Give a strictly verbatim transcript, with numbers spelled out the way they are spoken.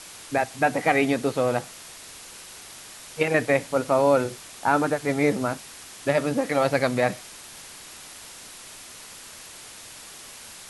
Da- date cariño tú sola. Quiérete, por favor. Ámate a ti misma. Deja de pensar que lo vas a cambiar.